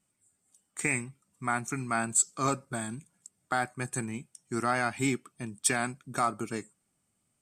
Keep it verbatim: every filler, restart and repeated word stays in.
King, Manfred Mann's Earth Band, Pat Metheny, Uriah Heep and Jan Garbarek.